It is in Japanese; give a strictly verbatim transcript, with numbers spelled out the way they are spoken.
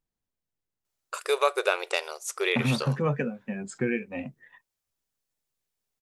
核爆弾みたいなの作れる人。核爆弾みたいなの作れるね。